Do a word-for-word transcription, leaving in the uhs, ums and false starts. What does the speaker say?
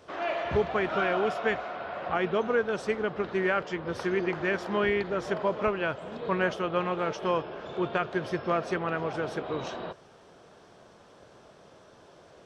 kupa i to je uspeh. A i dobro je da se igra protiv jačih, da se vidi gde smo i da se popravlja po nešto od onoga što u takvim situacijama ne može da se pruži.